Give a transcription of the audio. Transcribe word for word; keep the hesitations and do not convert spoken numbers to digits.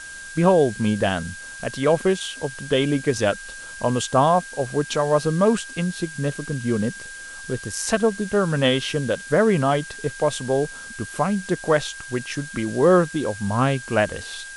Behold me then, at the office of the Daily Gazette, on the staff of which I was a most insignificant unit, with the settled determination that very night, if possible, to find the quest which should be worthy of my Gladys.